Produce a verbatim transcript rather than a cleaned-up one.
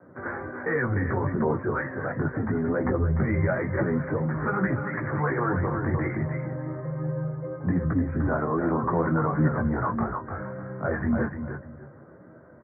Every possible choice. The city is like a big ice cream shop. seventy-six flavors of cities. These beaches are a little corner of Eastern Europe. I think that